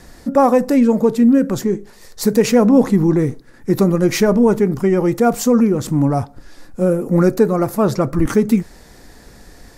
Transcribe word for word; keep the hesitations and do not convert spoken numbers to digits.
Pas arrêté, ils ont continué parce que c'était Cherbourg qui voulait, étant donné que Cherbourg était une priorité absolue à ce moment-là. Euh, on était dans la phase la plus critique.